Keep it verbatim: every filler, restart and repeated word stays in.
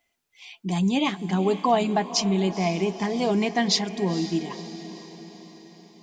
Gainera, gaueko hainbat tximeleta ere talde honetan sartu ohi dira.